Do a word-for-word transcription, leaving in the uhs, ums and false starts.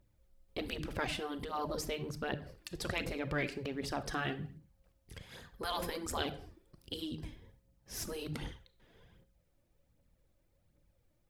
and be professional and do all those things, but it's okay to take a break and give yourself time. Little things like eat, sleep,